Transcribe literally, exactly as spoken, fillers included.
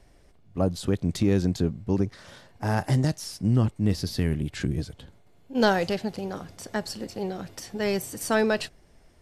blood, sweat and tears into building. Uh, and that's not necessarily true, is it? No, definitely not. Absolutely not. There's so much